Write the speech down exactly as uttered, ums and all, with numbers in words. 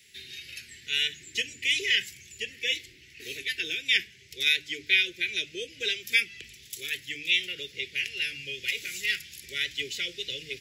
à, chín ký ha, chín ký, độ thật rất là lớn nha. Và chiều cao khoảng là bốn mươi lăm phân và chiều ngang nó được thì khoảng là mười bảy phân ha. Và chiều sâu của tượng thì